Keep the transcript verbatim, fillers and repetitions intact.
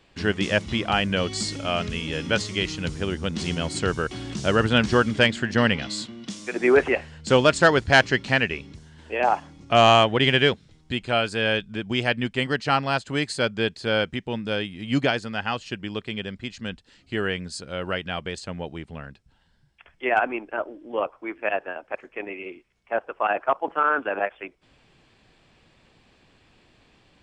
Of the F B I notes on the investigation of Hillary Clinton's email server. Uh, Representative Jordan, thanks for joining us. Good to be with you. So let's start with Patrick Kennedy. Yeah. Uh, what are you going to do? Because uh, th- we had Newt Gingrich on last week, said that uh, people, in the, you guys in the House should be looking at impeachment hearings uh, right now based on what we've learned. Yeah, I mean, uh, look, we've had uh, Patrick Kennedy testify a couple times. I've actually